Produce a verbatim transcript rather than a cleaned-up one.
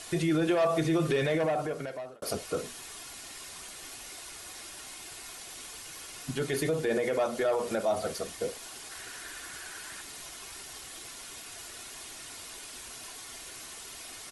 चीज है जो आप किसी को देने के बाद भी अपने पास रख सकते हो, जो किसी को देने के बाद भी आप अपने पास रख सकते हो।